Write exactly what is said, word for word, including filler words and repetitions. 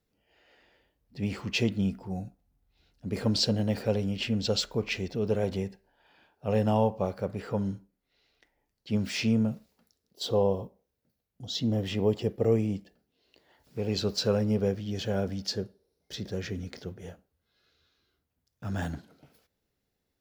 tvých učedníků, abychom se nenechali ničím zaskočit, odradit, ale naopak, abychom tím vším, co musíme v životě projít, byli zoceleni ve víře a více přitaženi k tobě. Amen.